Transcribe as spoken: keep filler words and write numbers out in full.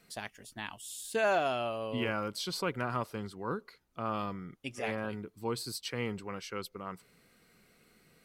actress now. So yeah, it's just like not how things work. Um, exactly. And voices change when a show's been on.